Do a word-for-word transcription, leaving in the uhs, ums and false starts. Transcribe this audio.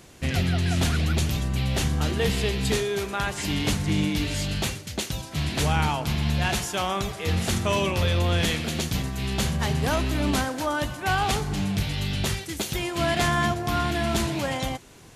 I listen to my C Ds. Wow, that song is totally lame. I go through my wardrobe to see what I want to wear.